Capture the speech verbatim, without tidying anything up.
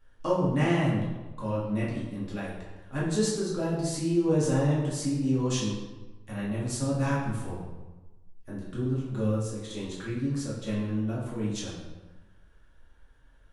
Oh, Nan, called Nettie in delight. I'm just as glad to see you as I am to see the ocean, and I never saw that before. And the two little girls exchanged greetings of genuine love for each other.